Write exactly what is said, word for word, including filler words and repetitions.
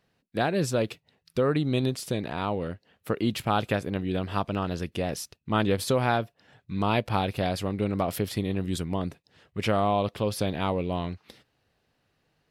That is like thirty minutes to an hour for each podcast interview that I'm hopping on as a guest. Mind you, I still have my podcast where I'm doing about fifteen interviews a month, which are all close to an hour long.